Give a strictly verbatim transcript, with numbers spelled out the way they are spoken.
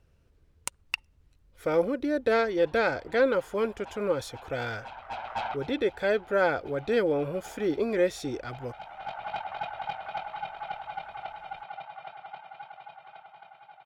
Fa ahodeɛ da yɛda a Ghanafoɔ ntoto no ase koraa. Wɔde de kae bra a wɔde wɔn ho firi Ingresi aborɔ.